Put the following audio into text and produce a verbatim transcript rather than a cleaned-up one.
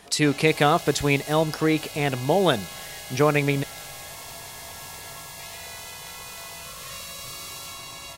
to kickoff between Elm Creek and Mullen. Joining me